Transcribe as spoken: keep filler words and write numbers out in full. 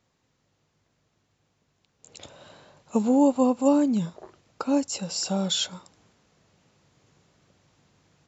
вова ваня катя саша